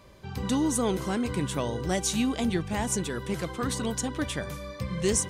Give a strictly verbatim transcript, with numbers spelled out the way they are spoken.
Dual Zone Climate Control lets you and your passenger pick a personal temperature. This